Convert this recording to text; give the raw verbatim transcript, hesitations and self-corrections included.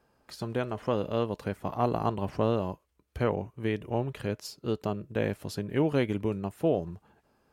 som denna sjö överträffar alla andra sjöar på vid omkrets, utan det är för sin oregelbundna form